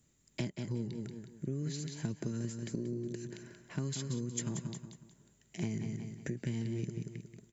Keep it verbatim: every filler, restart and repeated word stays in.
At home, Rose helps do the household chores and prepare meals.